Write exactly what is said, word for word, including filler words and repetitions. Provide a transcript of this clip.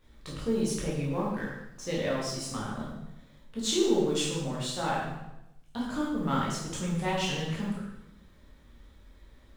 to please Peggy Walker," said Elsie, smiling. "But you will wish for more style, a compromise between fashion and comfort."